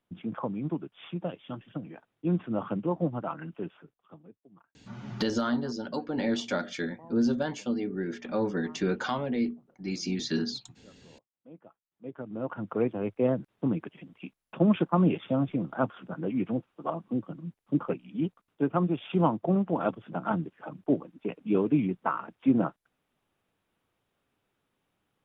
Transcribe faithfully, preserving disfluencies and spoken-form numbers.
性透明度的期待相去甚远。因此呢，很多共和党人对此很为不满。Designed as an open-air structure, it was eventually roofed over to accommodate these uses. Make America Great Again 这么一个群体，同时他们也相信爱普斯坦在狱中死亡很可能很可疑，所以他们就希望公布爱普斯坦案的全部文件，有利于打击呢